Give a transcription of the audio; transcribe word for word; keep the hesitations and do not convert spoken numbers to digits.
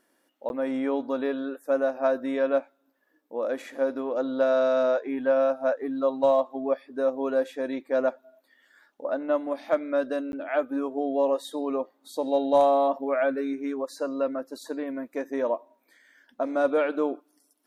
ومن يضلل فلا هادي له وأشهد أن لا إله إلا الله وحده لا شريك له وأن محمدا عبده ورسوله صلى الله عليه وسلم تسليما كثيرا. أما بعد،